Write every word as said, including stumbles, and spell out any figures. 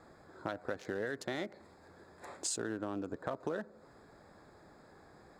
high pressure air tank inserted onto the coupler.